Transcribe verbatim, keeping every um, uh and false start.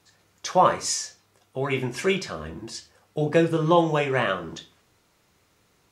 twice, or even three times, or go the long way round.